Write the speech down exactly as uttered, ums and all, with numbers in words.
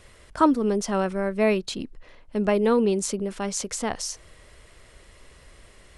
Compliments, however, are very cheap, and by no means signify success.